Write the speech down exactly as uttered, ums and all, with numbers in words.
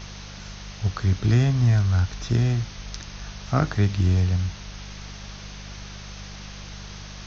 укрепление ногтей акригелем.